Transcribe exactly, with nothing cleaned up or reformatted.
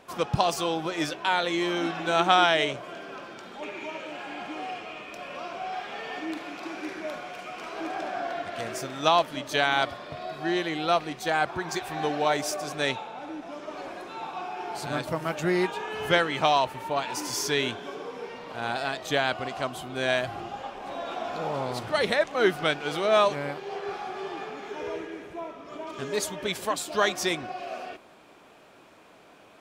The puzzle that is Aliou Nahey. Again, it's a lovely jab, really lovely jab. Brings it from the waist, doesn't he? So from Madrid. Very hard for fighters to see uh, that jab when it comes from there. Oh. It's great head movement as well. Yeah. And this would be frustrating